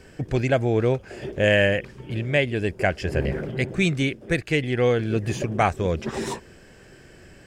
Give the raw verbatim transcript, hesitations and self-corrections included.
gruppo di lavoro eh, il meglio del calcio italiano, e quindi perché gli l'ho disturbato oggi?